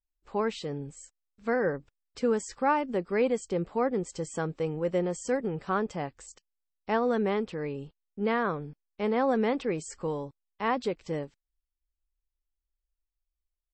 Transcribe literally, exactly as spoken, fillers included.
Portions. Verb. To ascribe the greatest importance to something within a certain context. Elementary. Noun. An elementary school. Adjective.